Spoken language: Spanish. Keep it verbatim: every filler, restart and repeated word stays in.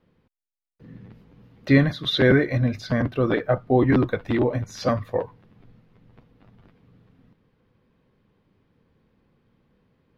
Tiene su sede en el Centro de Apoyo Educativo en Sanford.